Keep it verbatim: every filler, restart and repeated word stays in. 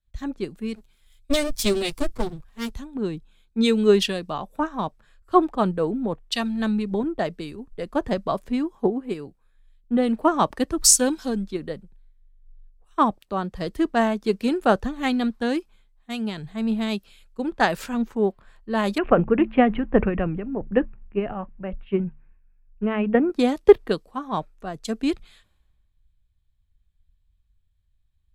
tham dự viên. Nhưng chiều ngày cuối cùng hai tháng mười, nhiều người rời bỏ khóa họp, không còn đủ một trăm năm mươi bốn đại biểu để có thể bỏ phiếu hữu hiệu, nên khóa họp kết thúc sớm hơn dự định. Khóa họp toàn thể thứ ba dự kiến vào tháng hai năm tới, hai nghìn không trăm hai mươi hai, cũng tại Frankfurt, là giáo phận của Đức cha Chủ tịch Hội đồng Giám mục Đức Georg Betzing. Ngài đánh giá tích cực khóa họp và cho biết